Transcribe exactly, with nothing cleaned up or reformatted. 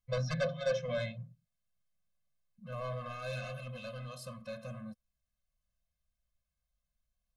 مزيكا طويلة شوية. اه، أنا أغلب الأغاني أصلا بتاعتها أنا